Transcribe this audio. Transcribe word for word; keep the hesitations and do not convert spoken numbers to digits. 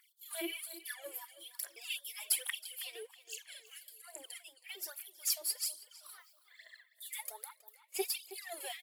Oui, oui, on va venir donner et la durée du vélo. Nous pouvons nous donner plus d'informations sur ce sport. En attendant, c'est une bonne nouvelle.